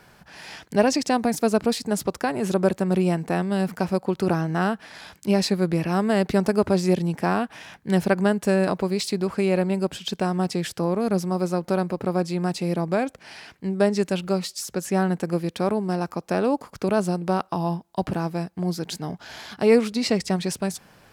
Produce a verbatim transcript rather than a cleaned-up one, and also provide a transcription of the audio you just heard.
Na razie chciałam Państwa zaprosić na spotkanie z Robertem Rientem w Cafe Kulturalna. Ja się wybieram. piątego października fragmenty opowieści Duchy Jeremiego przeczyta Maciej Sztur. Rozmowę z autorem poprowadzi Maciej Robert. Będzie też gość specjalny tego wieczoru, Mela Koteluk, która zadba o oprawę muzyczną. A ja już dzisiaj chciałam się z Państwem